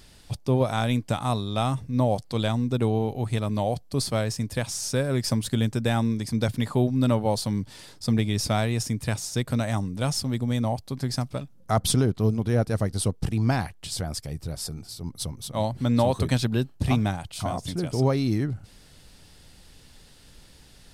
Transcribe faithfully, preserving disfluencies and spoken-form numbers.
Och då är inte alla NATO-länder då och hela NATO Sveriges intresse, liksom, skulle inte den liksom, definitionen av vad som, som ligger i Sveriges intresse kunna ändras om vi går med i NATO till exempel? Absolut, och notera att jag faktiskt så primärt svenska intressen som, som, som ja, men NATO som kanske blir ett primärt ja, svenskt ja, intresse. Och vad är E U?